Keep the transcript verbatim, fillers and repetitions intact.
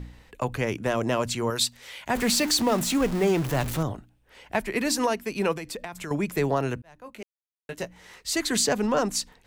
Okay, now now it's yours. After six months, you had named that phone. After it isn't like that, you know, they t after a week they wanted it back. Okay, six or seven months,